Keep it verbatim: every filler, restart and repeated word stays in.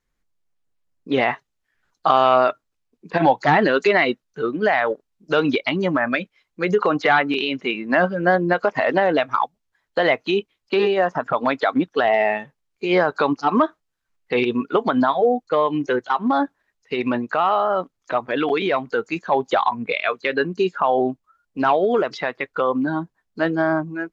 Dạ. Ờ, thêm một cái nữa, cái này tưởng là đơn giản nhưng mà mấy mấy đứa con trai như em thì nó nó nó có thể nó làm hỏng. Đó là cái cái thành phần quan trọng nhất là cái ờ, cơm tấm á. Thì lúc mình nấu cơm từ tấm á thì mình có cần phải lưu ý gì không, từ cái khâu chọn gạo cho đến cái khâu nấu làm sao cho cơm nó nó nó, nó